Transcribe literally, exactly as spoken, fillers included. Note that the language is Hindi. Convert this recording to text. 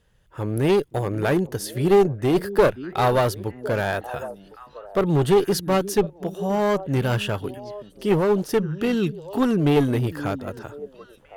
हमने ऑनलाइन तस्वीरें देखकर आवास बुक कराया था, पर मुझे इस बात से बहुत निराशा हुई कि वह उनसे बिल्कुल मेल नहीं खाता था।